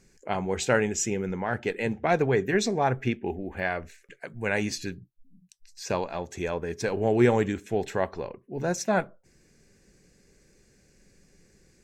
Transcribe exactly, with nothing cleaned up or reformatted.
Um, we're starting to see them in the market. And by the way, there's a lot of people who have, when I used to sell L T L, they'd say, well, we only do full truckload. Well, that's not